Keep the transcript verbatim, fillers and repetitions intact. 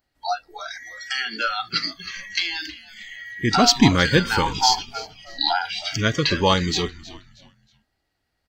by the way. And, uh, and it must be my headphones. And I thought the volume was okay.